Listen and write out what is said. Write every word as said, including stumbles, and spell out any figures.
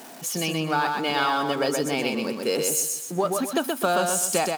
listening right now and they're resonating with this, what's like the first step